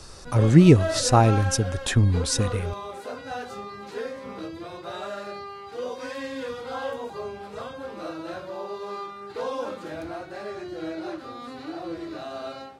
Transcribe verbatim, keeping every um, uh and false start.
A real silence of the tomb set in.